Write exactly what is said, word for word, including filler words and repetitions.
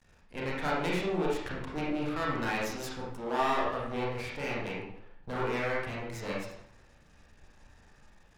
In a cognition which completely harmonizes with the law of the understanding, no error can exist.